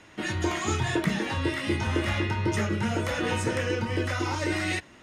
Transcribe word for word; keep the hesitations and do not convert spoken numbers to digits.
जब नजर से मिलाई